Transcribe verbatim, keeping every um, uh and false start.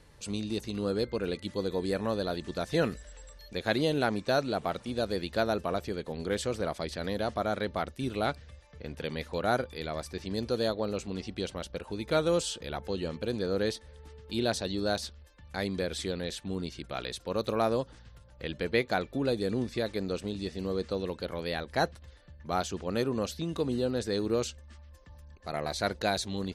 dos mil diecinueve por el equipo de gobierno de la Diputación. Dejaría en la mitad la partida dedicada al Palacio de Congresos de la Faisanera para repartirla entre mejorar el abastecimiento de agua en los municipios más perjudicados, el apoyo a emprendedores y las ayudas a inversiones municipales. Por otro lado, el P P calcula y denuncia que en dos mil diecinueve todo lo que rodea al C A T va a suponer unos cinco millones de euros para las arcas municipales.